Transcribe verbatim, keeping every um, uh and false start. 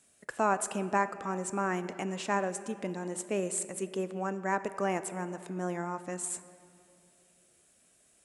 Thoughts came back upon his mind, and the shadows deepened on his face as he gave one rapid glance around the familiar office.